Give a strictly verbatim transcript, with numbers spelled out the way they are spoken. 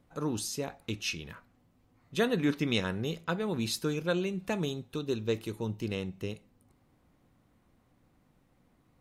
Russia e Cina. Già negli ultimi anni abbiamo visto il rallentamento del vecchio continente